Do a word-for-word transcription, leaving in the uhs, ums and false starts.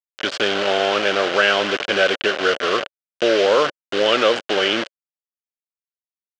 focusing on and around the Connecticut River, or one of Blaine's